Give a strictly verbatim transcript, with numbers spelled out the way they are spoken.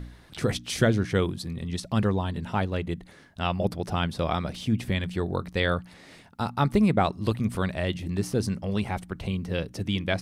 tre- treasure shows and, and just underlined and highlighted uh, multiple times. So I'm a huge fan of your work there. Uh, I'm thinking about looking for an edge, and this doesn't only have to pertain to, to the investment